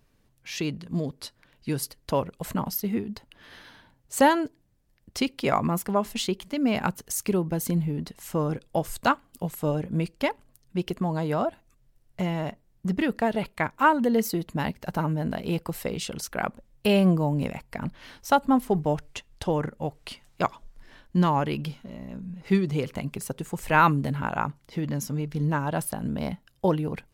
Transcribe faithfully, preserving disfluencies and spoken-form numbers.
skydd mot just torr och fnasig hud. Sen tycker jag man ska vara försiktig med att skrubba sin hud för ofta och för mycket, vilket många gör. Eh, det brukar räcka alldeles utmärkt att använda Ecofacial Scrub en gång i veckan, så att man får bort torr och ja, narig eh, hud helt enkelt, så att du får fram den här huden som vi vill nära sen med oljor